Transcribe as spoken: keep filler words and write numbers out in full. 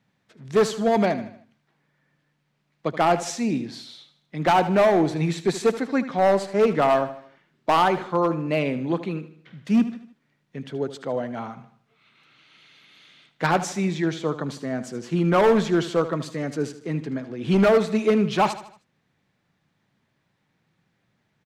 this woman. But God sees, and God knows, and he specifically calls Hagar by her name, looking deep into what's going on. God sees your circumstances. He knows your circumstances intimately. He knows the injustice